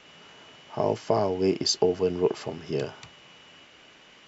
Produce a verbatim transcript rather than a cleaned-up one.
how far away is Owen Road from here